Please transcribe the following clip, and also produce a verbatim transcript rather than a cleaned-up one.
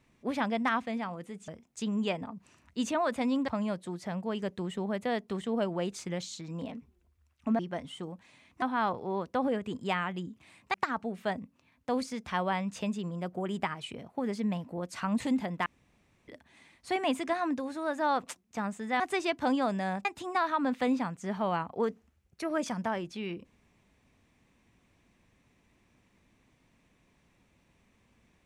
我想跟大家分享我自己的经验哦。以前我曾经跟朋友组成过一个读书会，这个读书会维持了十年。我们一本书的话，我都会有点压力，但大部分都是台湾前几名的国立大学，或者是美国常春藤大学。所以每次跟他们读书的时候，讲实在，那这些朋友呢，但听到他们分享之后啊，我就会想到一句。